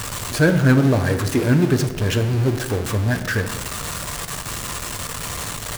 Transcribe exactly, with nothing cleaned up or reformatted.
Return home alive was the only bit of pleasure he hoped for from that trip.